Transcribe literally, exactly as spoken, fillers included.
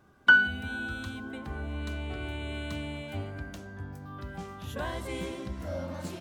choisi.